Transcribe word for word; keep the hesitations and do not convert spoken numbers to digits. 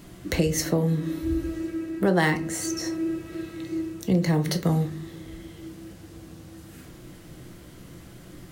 peaceful, relaxed, and comfortable.